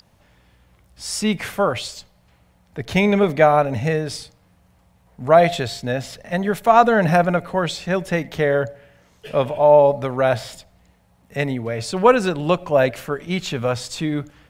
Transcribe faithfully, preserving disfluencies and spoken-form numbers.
Seek first the kingdom of God and his righteousness, and your Father in heaven, of course, he'll take care of all the rest anyway. So what does it look like for each of us to